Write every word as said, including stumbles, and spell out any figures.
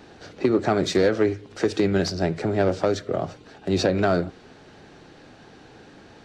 People coming to you every fifteen minutes and saying, can we have a photograph? And you say no.